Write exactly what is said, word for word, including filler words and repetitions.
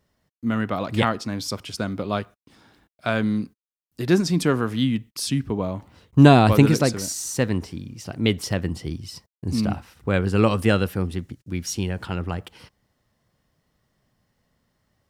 memory about like yeah. character names and stuff just then, but like um, it doesn't seem to have reviewed super well. No, I think it's like seventies, like mid seventies and mm. stuff. Whereas a lot of the other films we've seen are kind of like